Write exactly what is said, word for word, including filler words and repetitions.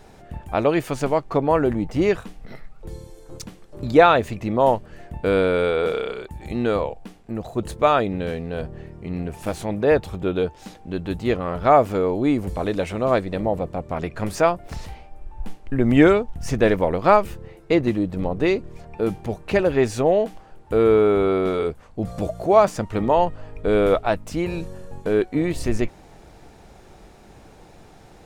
Alors il faut savoir comment le lui dire. Il y a effectivement euh, une, une chutzpah, une, une, une façon d'être, de, de, de, de dire à un rav, euh, oui, vous parlez de la Lachon Hara, évidemment on ne va pas parler comme ça. Le mieux, c'est d'aller voir le rav et de lui demander euh, pour quelle raison euh, ou pourquoi simplement euh, a-t-il euh, eu ces